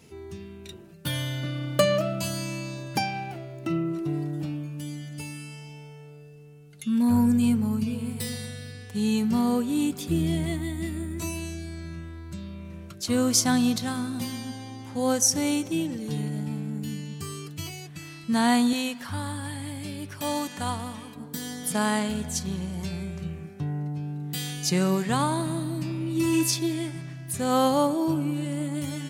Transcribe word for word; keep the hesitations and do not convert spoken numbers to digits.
某年某月的某一天，就像一张破碎的脸，难以开口道再见，就让一切走远。